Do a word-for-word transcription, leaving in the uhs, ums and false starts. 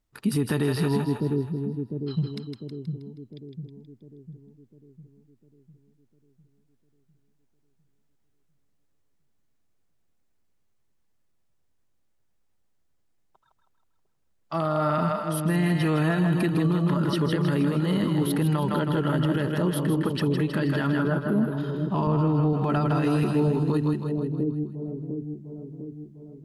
किसी तरह से वो आ, उसमें जो है उनके दोनों छोटे भाइयों ने उसके नौकर जो राजू रहता है उसके ऊपर चोरी का इल्जाम लगाते हैं और वो बड़ा भाई वो कोई